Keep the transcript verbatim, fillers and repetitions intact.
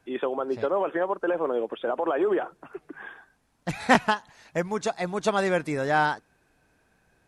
Y según me han dicho, sí. no, al final por teléfono, digo, pues será por la lluvia. es mucho es mucho más divertido, ya